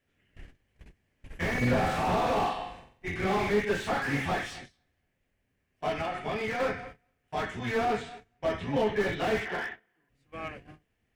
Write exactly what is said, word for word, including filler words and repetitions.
And uh, Allah, He granted the sacrifices for not one year, for two years, but throughout their lifetime.